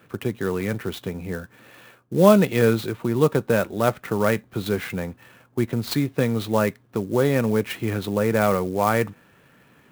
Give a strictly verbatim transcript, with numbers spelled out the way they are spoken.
particularly interesting here. One is, if we look at that left to right positioning, we can see things like the way in which he has laid out a wide